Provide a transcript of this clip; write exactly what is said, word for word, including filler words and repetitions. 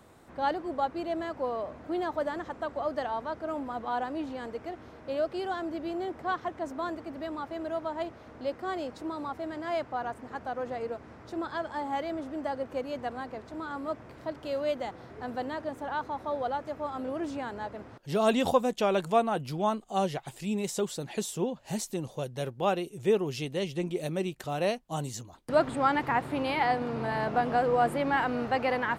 کالکو باپیره ما کو خوینا خدانه حتی کو او در آوا کرم ما آرامی جیان دکر ایو کیرو ام دبینن کا هر کس باند که دبی مافی مروه های لکانی چما مافی منای پاراستن حتی روجا ایرو چما اب هری مش بین داگر کریه در ناکر چما امک خلکی ویده ام وناکن سر آخا خو ولاتی خو ام لور جیان ناکن جالی خوفه چالکوانا جوان آج عفرین سوسن حسو هستن خو درباره ویرو جدش دنگ امریکاره آنی زمان وقت جوانك عفرینه ام بنگوازی ما ام بگرن